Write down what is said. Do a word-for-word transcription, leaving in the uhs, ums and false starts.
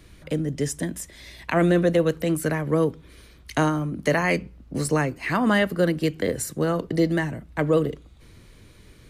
in the distance. I remember there were things that I wrote um, that I was like, how am I ever going to get this? Well, it didn't matter. I wrote it.